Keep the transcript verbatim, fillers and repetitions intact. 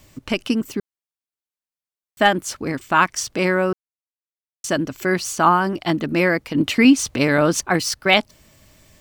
picking through the fence where fox sparrows and the first song and American tree sparrows are scratching